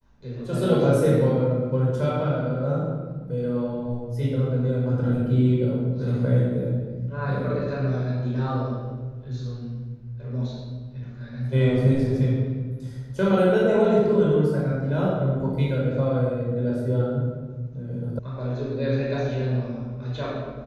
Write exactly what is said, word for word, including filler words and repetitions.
Yo solo pasé por, por Chapa, la verdad, pero sí, tengo entendido es más tranquilo, menos Sí. gente. Ah, las partes Eh, están los acantilados. Esos son hermosos. En los sí, acantilados. sí, sí, sí. Yo en Mar del Plata igual estuve en unos acantilados, pero un poquito alejado de, de la ciudad, ¿no? Eh, no está- Más para el sur. Debe ser casi llegando a, a Chapa.